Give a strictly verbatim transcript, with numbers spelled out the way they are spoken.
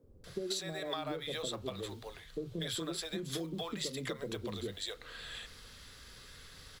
Sede maravillosa para el fútbol. Es una sede futbolísticamente por definición.